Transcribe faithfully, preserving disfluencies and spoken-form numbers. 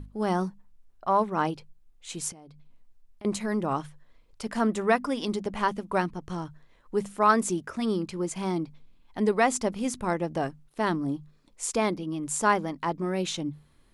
"Well, all right," she said, and turned off, to come directly into the path of Grandpapa, with Phronsie clinging to his hand, and the rest of his part of the family standing in silent admiration.